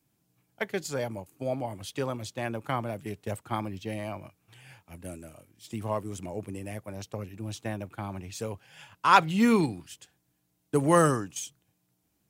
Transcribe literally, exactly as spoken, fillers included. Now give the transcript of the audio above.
I could say I'm a former, I'm still in my stand-up comedy. I did Def Comedy Jam. I've done, uh, Steve Harvey was my opening act when I started doing stand-up comedy. So I've used the words